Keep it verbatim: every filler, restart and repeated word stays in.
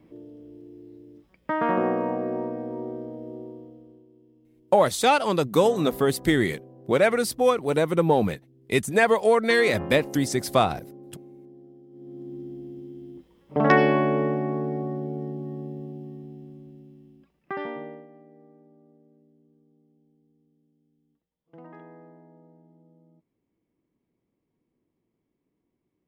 Or a shot on the goal in the first period. Whatever the sport, whatever the moment. It's never ordinary at Bet three sixty-five.